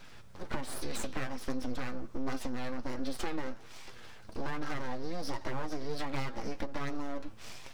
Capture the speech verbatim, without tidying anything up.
of course, there's some parents spend some time messing around with it and just trying to learn how to use it. There was a user guide that you could download